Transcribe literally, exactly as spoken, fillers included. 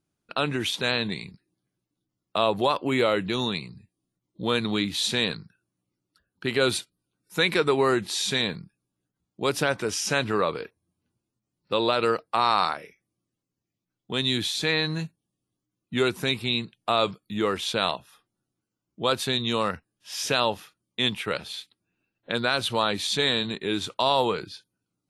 understanding of what we are doing when we sin. Because think of the word sin. What's at the center of it? The letter I. When you sin, you're thinking of yourself. What's in your self-interest? And that's why sin is always